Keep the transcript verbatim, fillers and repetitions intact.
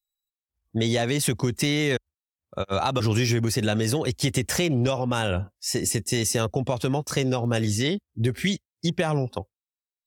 mais il y avait ce côté euh, ah bah aujourd'hui je vais bosser de la maison et qui était très normal. C'est, c'était c'est un comportement très normalisé depuis hyper longtemps.